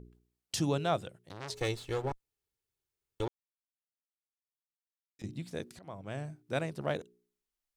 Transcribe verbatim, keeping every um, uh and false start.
to another. In this case, your wife. You can say, come on, man. That ain't the right.